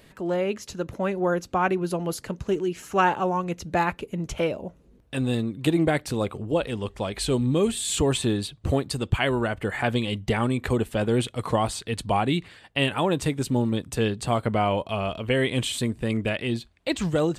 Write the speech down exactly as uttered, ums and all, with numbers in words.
legs to the point where its body was almost completely flat along its back and tail. And then getting back to like what it looked like. So most sources point to the Pyroraptor having a downy coat of feathers across its body. And I want to take this moment to talk about uh, a very interesting thing that is, it's relatively